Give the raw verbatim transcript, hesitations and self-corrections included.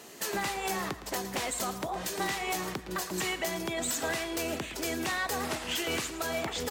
Такая свободная, от тебя не звони, не надо, жизнь моя.